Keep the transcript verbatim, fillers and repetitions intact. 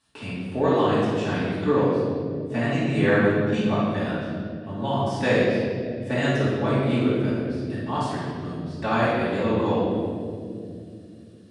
came four lines of Chinese girls, fanning the air with peacock fans on long stays, fans of white egret feathers and ostrich plumes dyed a yellow gold.